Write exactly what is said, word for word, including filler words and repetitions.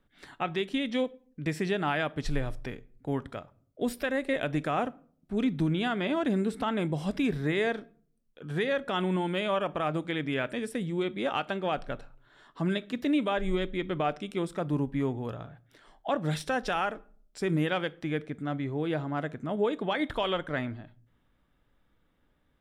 अब देखिए जो डिसीजन आया पिछले हफ्ते कोर्ट का, उस तरह के अधिकार पूरी दुनिया में और हिंदुस्तान में बहुत ही रेयर रेयर कानूनों में और अपराधों के लिए दिए जाते हैं। जैसे यूएपीए आतंकवाद का था, हमने कितनी बार यूएपीए पे बात की कि उसका दुरुपयोग हो रहा है। और भ्रष्टाचार से मेरा व्यक्तिगत कितना भी हो या हमारा कितना हो, वो एक वाइट कॉलर क्राइम है।